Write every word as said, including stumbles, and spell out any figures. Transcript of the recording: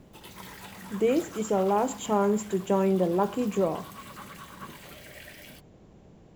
This is your last chance to join the lucky draw.